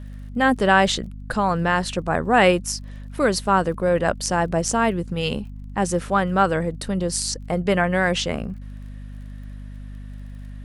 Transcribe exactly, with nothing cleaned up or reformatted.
Not that I should call him master by rights, for his father growed up side by side with me, as if one mother had twinned us and been our nourishing.